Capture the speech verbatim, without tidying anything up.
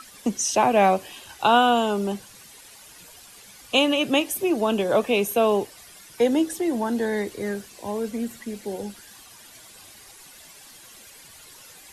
Shout out. Um, and it makes me wonder, okay, so it makes me wonder if all of these people